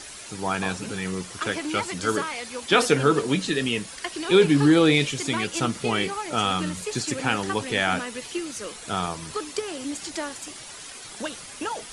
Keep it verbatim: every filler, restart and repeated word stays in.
The line hasn't been able to protect Justin Herbert. Justin Herbert, we should, I mean, it would be really interesting at some point um, just to kind of look at... Um, Good day, Mister Darcy. Wait, no!